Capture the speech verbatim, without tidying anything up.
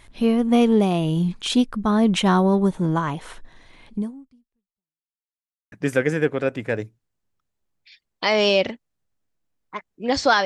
Here they lay, cheek by jowl with life. No. Listo, ¿qué se te ocurre a ti, Cari? A ver, no suave.